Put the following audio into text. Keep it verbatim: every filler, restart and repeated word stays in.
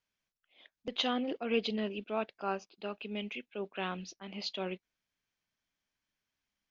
The channel originally broadcast documentary programs and historical documentaries.